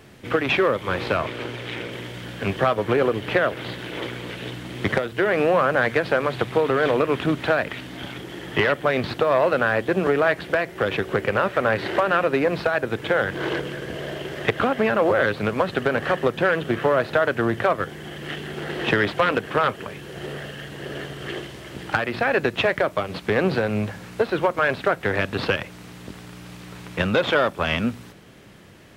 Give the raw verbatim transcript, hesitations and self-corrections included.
Pretty sure of myself, and probably a little careless. Because during one, I guess I must have pulled her in a little too tight. The airplane stalled, and I didn't relax back pressure quick enough, and I spun out of the inside of the turn. It caught me unawares, and it must have been a couple of turns before I started to recover. She responded promptly. I decided to check up on spins, and this is what my instructor had to say. In this airplane,